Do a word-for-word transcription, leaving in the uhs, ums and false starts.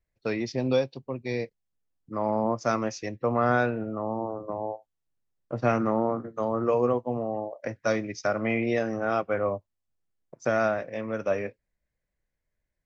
Estoy diciendo esto porque no, o sea, me siento mal, no, no, o sea, no, no logro como estabilizar mi vida ni nada, pero, o sea, en verdad yo